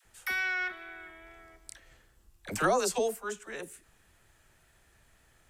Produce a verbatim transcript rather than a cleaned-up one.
And throughout this whole first riff,